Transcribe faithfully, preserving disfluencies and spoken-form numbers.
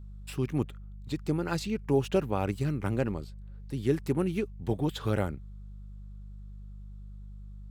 سوچمت ز تمن آسہ یہ ٹوسٹر واریاہن رنگن منٛز تہٕ ییٚلہ تمن یہ بہٕ گوس حٲران۔